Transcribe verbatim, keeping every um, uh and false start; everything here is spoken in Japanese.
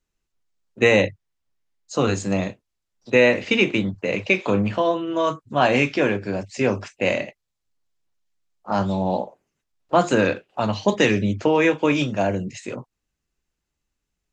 で、そうですね。で、フィリピンって結構日本の、まあ、影響力が強くて、あの、まず、あの、ホテルに東横インがあるんですよ。